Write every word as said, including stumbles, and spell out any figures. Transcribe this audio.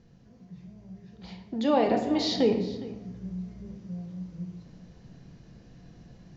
джой рассмеши